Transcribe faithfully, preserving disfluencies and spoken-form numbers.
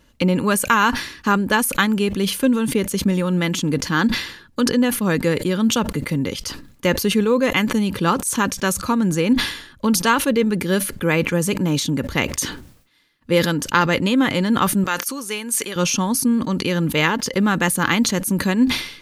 In den U S A haben das angeblich fünfundvierzig Millionen Menschen getan und in der Folge ihren Job gekündigt. Der Psychologe Anthony Klotz hat das kommen sehen und dafür den Begriff Great Resignation geprägt. Während ArbeitnehmerInnen offenbar zusehends ihre Chancen und ihren Wert immer besser einschätzen können,